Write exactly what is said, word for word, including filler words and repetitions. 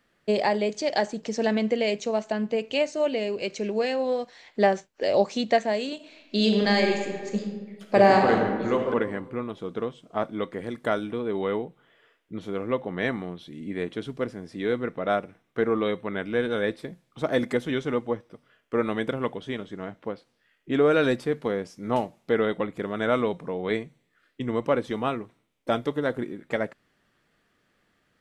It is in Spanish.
eh, a leche, así que solamente le echo bastante queso, le echo el huevo, las eh, hojitas ahí y una delicia, sí, Es que, por para... ejemplo, por ejemplo, nosotros, ah, lo que es el caldo de huevo, nosotros lo comemos y de hecho es súper sencillo de preparar, pero lo de ponerle la leche, o sea, el queso yo se lo he puesto, pero no mientras lo cocino, sino después. Y lo de la leche, pues no, pero de cualquier manera lo probé y no me pareció malo. Tanto que la, cri- que la